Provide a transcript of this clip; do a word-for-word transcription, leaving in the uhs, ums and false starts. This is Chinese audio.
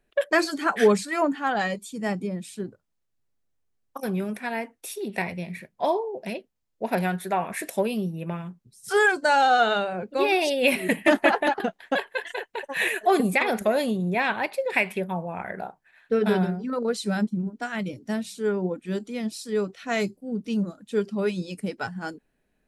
但是它我是用它来替代电视的。哦，你用它来替代电视。哦，哎，我好像知道了，是投影仪吗？是的，恭喜！耶！哦，你家有投影仪呀？啊，这个还挺好玩儿的。对对对，嗯，因为我喜欢屏幕大一点，但是我觉得电视又太固定了，就是投影仪可以把它